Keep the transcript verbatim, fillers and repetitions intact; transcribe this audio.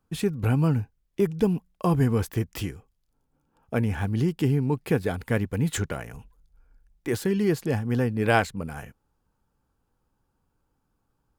निश्चित भ्रमण एकदम अव्यवस्थित थियो, अनि हामीले केही मुख्य जानकारी पनि छुटायौँ, त्यसैले यसले हामीलाई निराश बनायो।